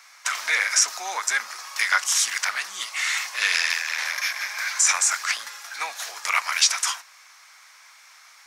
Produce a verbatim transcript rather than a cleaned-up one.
でそこを全部描ききるために、えー、さんさく品のこうドラマにしたと。